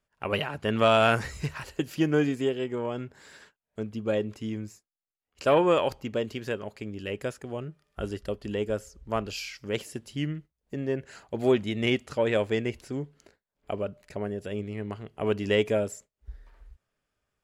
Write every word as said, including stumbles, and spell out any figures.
Aber ja, Denver hat halt vier null die Serie gewonnen und die beiden Teams, ich glaube auch die beiden Teams hätten auch gegen die Lakers gewonnen. Also ich glaube, die Lakers waren das schwächste Team in den, obwohl die Nets traue ich auch wenig zu, aber kann man jetzt eigentlich nicht mehr machen. Aber die Lakers